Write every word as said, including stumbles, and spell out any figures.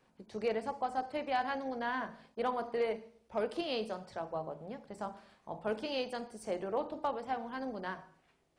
두 개를 섞어서 퇴비알 하는구나. 이런 것들 벌킹 에이전트라고 하거든요. 그래서 어, 벌킹 에이전트 재료로 톱밥을 사용을 하는구나.